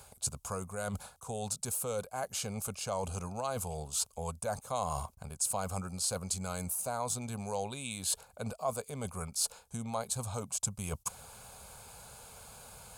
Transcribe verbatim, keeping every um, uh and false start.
to the program called Deferred Action for Childhood Arrivals, or DACAR, and its five hundred seventy-nine thousand enrollees and other immigrants who might have hoped to be a